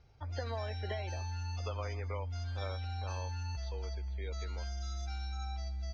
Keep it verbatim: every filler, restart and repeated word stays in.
Natten var det för dig då? Ja, det var inget bra. Jag har sovit i fyra timmar.